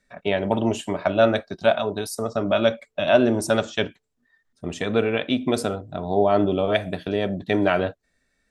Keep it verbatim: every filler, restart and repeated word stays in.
يعني برضو مش في محلها انك تترقى وانت لسه مثلا بقالك اقل من سنه في شركه، فمش هيقدر يرقيك مثلا، او هو عنده لوائح داخليه بتمنع ده.